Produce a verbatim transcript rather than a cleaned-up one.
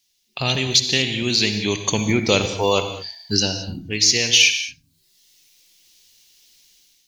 Are you still using your computer for the research?